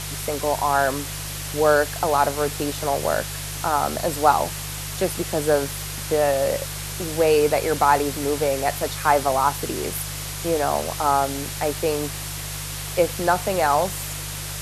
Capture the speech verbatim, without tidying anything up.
single arm work, a lot of rotational work um, as well, just because of the way that your body's moving at such high velocities. You know, um, I think if nothing else,